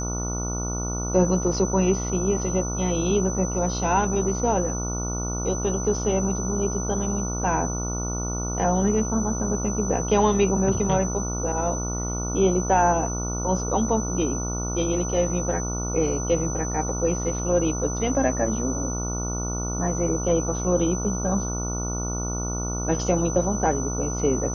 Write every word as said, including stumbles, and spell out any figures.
Perguntou se eu conhecia, se eu já tinha ido, o que é que eu achava. Eu disse, olha, eu, pelo que eu sei, é muito bonito e também muito caro. É a única informação que eu tenho que dar. Que é um amigo meu que mora em Portugal e ele tá, é um português. E aí ele quer vir para é, quer vir para cá para conhecer Floripa. Eu disse, vem para Aracaju, mas ele quer ir para Floripa, então vai ter muita vontade de conhecer